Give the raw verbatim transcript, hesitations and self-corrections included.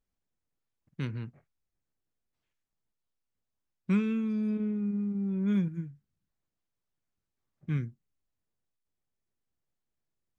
うん。うん。うーん。うん。うん。